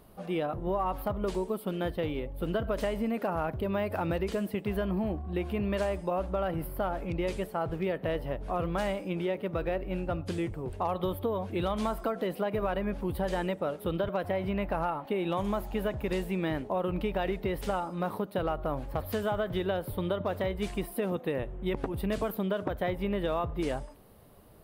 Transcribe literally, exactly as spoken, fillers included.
दिया वो आप सब लोगों को सुनना चाहिए। सुंदर पिचाई जी ने कहा कि मैं एक अमेरिकन सिटीजन हूँ, लेकिन मेरा एक बहुत बड़ा हिस्सा इंडिया के साथ भी अटैच है और मैं इंडिया के बगैर इनकम्प्लीट हूँ। और दोस्तों, इलॉन मस्क और टेस्ला के बारे में पूछा जाने पर सुंदर पिचाई जी ने कहा कि Elon Musk is a crazy man और उनकी गाड़ी टेस्ला मैं खुद चलाता हूँ। सबसे ज्यादा जेलस सुंदर पिचाई जी किससे होते हैं, ये पूछने पर सुंदर पिचाई जी ने जवाब दिया,